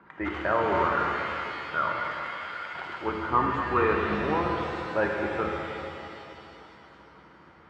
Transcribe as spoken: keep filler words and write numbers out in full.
the L cell, what comes with more like it's a